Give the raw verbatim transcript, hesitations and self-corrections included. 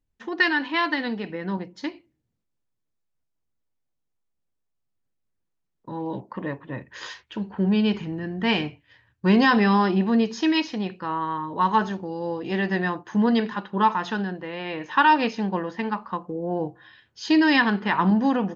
초대는 해야 되는 게 매너겠지? 어, 그래, 그래. 좀 고민이 됐는데, 왜냐면 이분이 치매시니까 와가지고, 예를 들면 부모님 다 돌아가셨는데, 살아계신 걸로 생각하고, 시누이한테 안부를